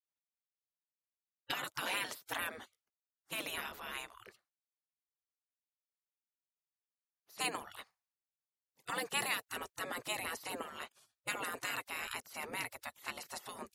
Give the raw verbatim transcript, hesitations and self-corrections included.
Arto Hellström, hiljaa vaivon. Sinulle. Olen kirjoittanut tämän kirjan sinulle, jolle on tärkeää etsiä merkityksellistä suuntaa